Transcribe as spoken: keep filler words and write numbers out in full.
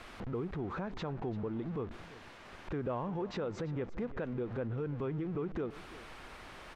đối thủ khác trong cùng một lĩnh vực. Từ đó hỗ trợ doanh nghiệp tiếp cận được gần hơn với những đối tượng